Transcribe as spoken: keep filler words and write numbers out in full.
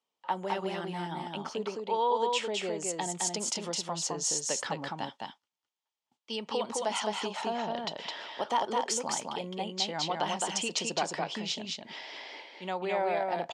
and where, and where we, are we are now, now including, including all the triggers, triggers and instinctive, and instinctive responses, responses that come, that come with, with that. that. The importance, the importance of a healthy, of a healthy herd, herd, what that, what that looks, looks like in nature, and what that has to teach us about cohesion. cohesion. You know, we, you know, are, we are at a